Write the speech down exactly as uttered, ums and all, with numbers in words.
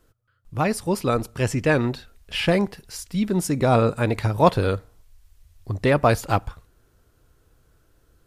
Weißrusslands Präsident schenkt Steven Seagal eine Karotte und der beißt ab.